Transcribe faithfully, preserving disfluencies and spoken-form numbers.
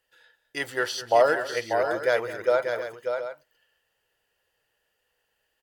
If you're smart and you're a good guy with a gun,